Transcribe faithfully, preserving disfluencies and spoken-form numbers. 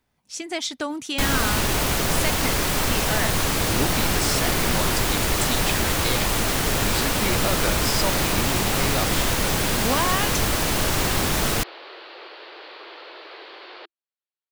现在是冬天啊。Second 第二 Will be the second one to give the teacher a gift. 你是第二个送礼物给老师的。What?